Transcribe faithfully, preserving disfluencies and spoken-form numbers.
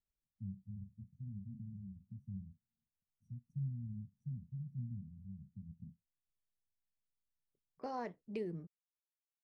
ก็ดื่ม